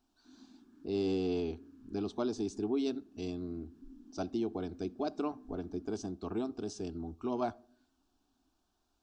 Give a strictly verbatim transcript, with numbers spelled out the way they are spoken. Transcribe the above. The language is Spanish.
eh, de los cuales se distribuyen en Saltillo cuarenta y cuatro, cuarenta y tres en Torreón, trece en Monclova,